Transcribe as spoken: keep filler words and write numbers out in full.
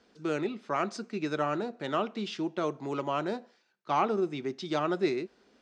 மெல்பர்னில் பிரான்சுக்கு எதிரான penalty shoot out மூலமான காலிறுதி வெற்றியானது